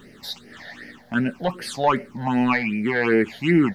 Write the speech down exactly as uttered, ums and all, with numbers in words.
And it looks like my uh, huge